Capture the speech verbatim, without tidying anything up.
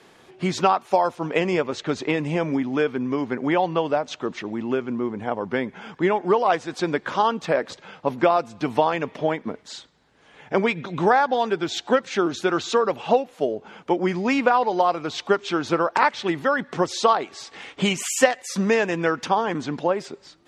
He's not far from any of us because in Him we live and move. And we all know that scripture. We live and move and have our being. We don't realize it's in the context of God's divine appointments. And we grab onto the scriptures that are sort of hopeful, but we leave out a lot of the scriptures that are actually very precise. He sets men in their times and places.